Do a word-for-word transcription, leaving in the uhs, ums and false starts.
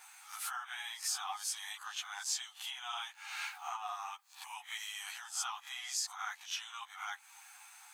the Fairbanks, obviously Anchorage, Matsu, Kenai. Uh, we'll be here in Southeast, go back to Juneau, be back